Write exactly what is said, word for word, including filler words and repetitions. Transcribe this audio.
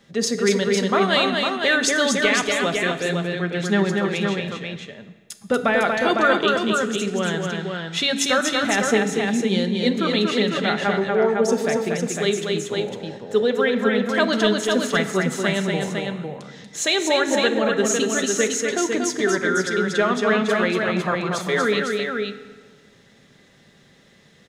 disagreements in mind, mind, there are still there gaps, gaps left open where there's no information. But by October of eighteen sixty-one, she had started passing the Union information about how the war was affecting enslaved people, delivering her intelligence to Franklin Sanborn. Sanborn had been one of the secret six co-conspirators in John Brown's raid on Harper's Ferry,